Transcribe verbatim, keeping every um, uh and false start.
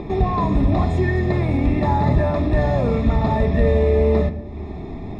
What you need, I don't know, my dear.